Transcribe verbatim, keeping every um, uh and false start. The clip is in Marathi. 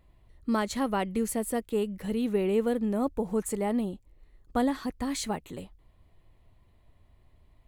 माझ्या वाढदिवसाचा केक घरी वेळेवर न पोहोचल्याने मला हताश वाटले.